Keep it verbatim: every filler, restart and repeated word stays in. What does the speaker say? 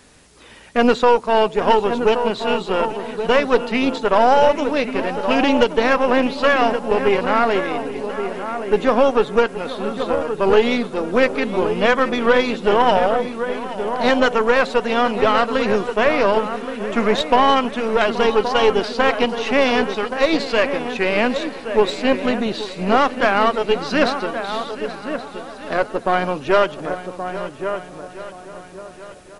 And the so-called Jehovah's Witnesses, uh, they would teach that all the wicked, including the devil himself, will be annihilated. The Jehovah's Witnesses uh, believe the wicked will never be raised at all, and that the rest of the ungodly who failed to respond to, as they would say, the second chance or a second chance will simply be snuffed out of existence at the final judgment.